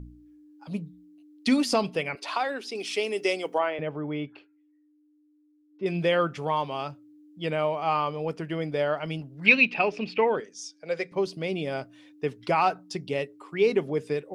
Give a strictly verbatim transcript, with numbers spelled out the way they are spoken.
I mean, do something. I'm tired of seeing Shane and Daniel Bryan every week in their drama, you know, um, and what they're doing there. I mean, really tell some stories. And I think post-Mania, they've got to get creative with it,